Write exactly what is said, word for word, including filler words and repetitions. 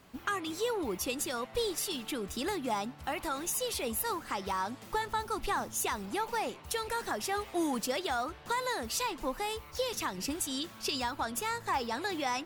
二零一五全球必去主题乐园儿童戏水送海洋，官方购票享优惠，中高考生五折游，欢乐晒不黑，夜场升级，沈阳皇家海洋乐园